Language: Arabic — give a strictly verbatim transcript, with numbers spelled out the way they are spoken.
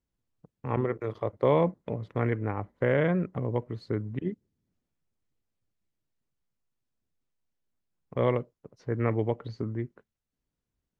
عمرو بن الخطاب، عثمان بن عفان، أبو بكر الصديق. غلط، سيدنا أبو بكر الصديق.